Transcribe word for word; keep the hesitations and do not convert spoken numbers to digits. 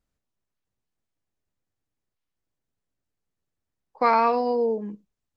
Qual